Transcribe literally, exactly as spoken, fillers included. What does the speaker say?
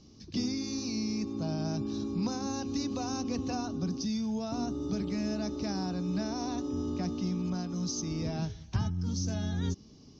Kita mati bagai tak berjiwa, bergerak karena kaki manusia. Aku